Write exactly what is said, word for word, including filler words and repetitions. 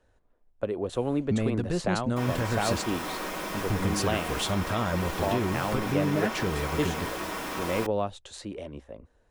but it was only between the, the south known and to her southeast under the new land for some time what to do, but being naturally of a good to enable us to see anything.